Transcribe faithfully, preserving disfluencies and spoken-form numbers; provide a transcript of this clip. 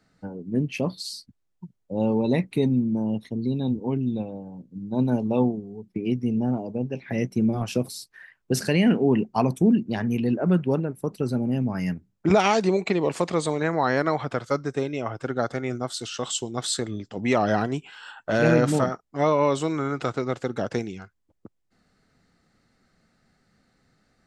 آه، من شخص. آه، ولكن آه، خلينا نقول آه، ان انا لو في ايدي ان انا ابدل حياتي مع شخص، بس خلينا نقول على طول يعني للابد ولا لفترة زمنية معينة. لا عادي، ممكن يبقى الفترة زمنية معينة وهترتد تاني أو هترجع تاني لنفس الشخص ونفس الطبيعة يعني. آه جامد ف موت. آه آه، أظن إن أنت هتقدر ترجع تاني يعني.